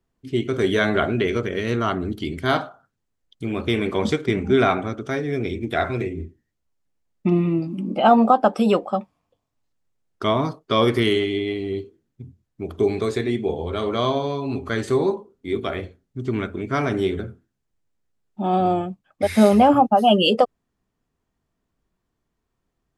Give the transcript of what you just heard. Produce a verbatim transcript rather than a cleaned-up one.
khi có thời gian rảnh để có thể làm những chuyện khác, nhưng mà khi mình còn sức thì mình cứ làm thôi, tôi thấy nghĩ cũng chả vấn đề gì. Ừ. Thế ông có tập thể dục không? Có, tôi thì một tuần tôi sẽ đi bộ đâu đó một cây số kiểu vậy, nói chung là cũng khá là nhiều đó. Ừ. Bình thường nếu không phải ngày nghỉ tôi